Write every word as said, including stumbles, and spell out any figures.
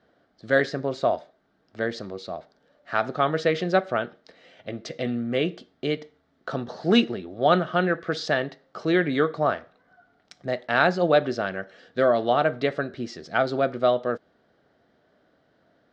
It's very simple to solve. Very simple to solve. Have the conversations up front and, t- and make it completely one hundred percent clear to your client that as a web designer, there are a lot of different pieces. As a web developer,